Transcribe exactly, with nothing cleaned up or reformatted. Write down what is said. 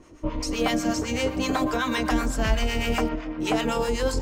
Si es así de ti nunca me cansaré. Y al oído